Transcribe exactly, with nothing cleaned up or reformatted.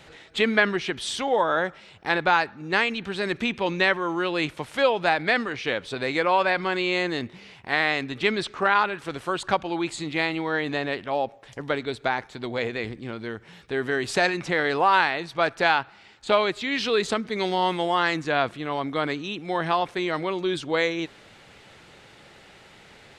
Gym memberships soar, and about ninety percent of people never really fulfill that membership. So they get all that money in, and, and the gym is crowded for the first couple of weeks in January, and then it all everybody goes back to the way they, you know, their their very sedentary lives. But uh, so it's usually something along the lines of, you know, I'm going to eat more healthy, or I'm going to lose weight.